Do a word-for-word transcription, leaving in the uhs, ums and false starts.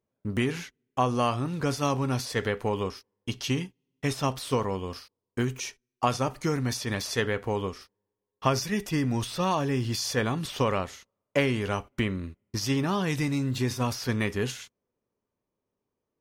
bir Allah'ın gazabına sebep olur. iki Hesap zor olur. üç Azap görmesine sebep olur. Hazreti Musa aleyhisselam sorar: Ey Rabbim, zina edenin cezası nedir?